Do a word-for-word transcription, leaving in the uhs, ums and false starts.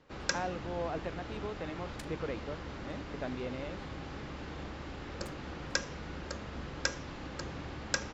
algo alternativo tenemos Decorator, ¿eh? que también es